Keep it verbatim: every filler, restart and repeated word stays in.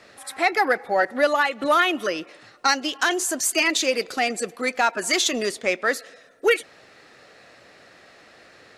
PEGA report rely blindly on the unsubstantiated claims of Greek opposition newspapers, which